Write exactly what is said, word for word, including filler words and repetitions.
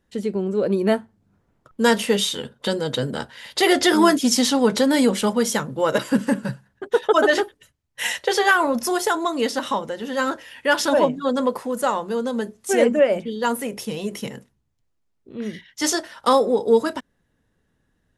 失去工作，你呢？那确实，真的真的，这个这个问嗯题，其实我真的有时候会想过的，或者是就是让我做项梦也是好的，就是让让生活没对有那么枯燥，没有那么艰难，就对对，是让自己填一填。嗯其实，呃，我我会把。